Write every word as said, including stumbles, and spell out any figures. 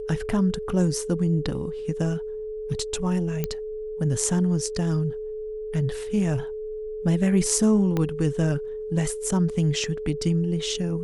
I've come to close the window hither at twilight, when the sun was down, and fear my very soul would wither, lest something should be dimly shown.